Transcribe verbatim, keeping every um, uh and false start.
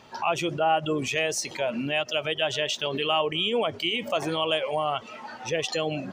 ajudado Jéssica, né, através da gestão de Laurinho aqui, fazendo uma, uma gestão